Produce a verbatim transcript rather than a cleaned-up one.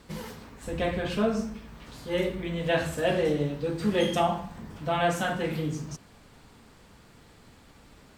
C'est quelque chose qui est universel et de tous les temps dans la Sainte Église.